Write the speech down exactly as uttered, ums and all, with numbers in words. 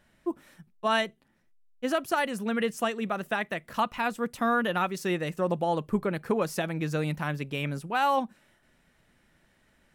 but his upside is limited slightly by the fact that Kupp has returned, and obviously they throw the ball to Puka Nacua seven gazillion times a game as well.